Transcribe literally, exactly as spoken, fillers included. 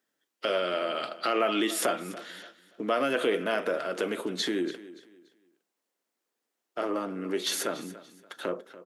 เอ่ออารันลิสันคุณบ้านน่าจะเคยเห็นหน้าแต่อาจจะไม่คุ้นชื่ออารันริชสันครับ